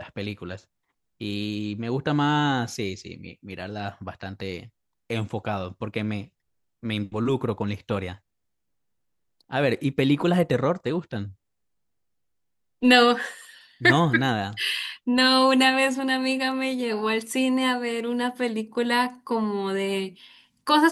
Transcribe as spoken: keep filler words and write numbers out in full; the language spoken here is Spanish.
las películas. Y me gusta más, sí, sí, mi- mirarlas bastante enfocado, porque me, me involucro con la historia. A ver, ¿y películas de terror te gustan? No, No, nada. no, una vez una amiga me llevó al cine a ver una película como de cosas